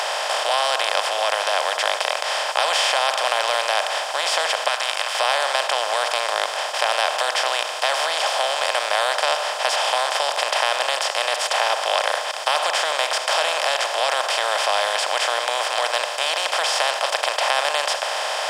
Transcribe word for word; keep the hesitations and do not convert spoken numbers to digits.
quality of water that we're drinking. I was shocked when I learned that research by the Environmental Working Group found that virtually every home in America has harmful contaminants in its tap water. AquaTrue makes cutting-edge water purifiers which remove more than eighty percent of the contaminants